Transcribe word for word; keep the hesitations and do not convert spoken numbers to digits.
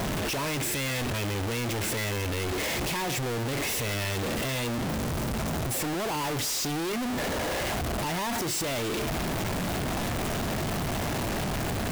Giant fan, I'm a Ranger fan, and a casual Knicks fan, and from what I've seen, I have to say,